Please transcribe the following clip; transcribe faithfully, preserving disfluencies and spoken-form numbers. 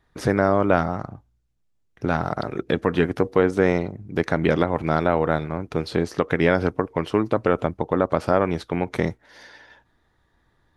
el Senado la, la, el proyecto pues de, de cambiar la jornada laboral, ¿no? Entonces lo querían hacer por consulta, pero tampoco la pasaron y es como que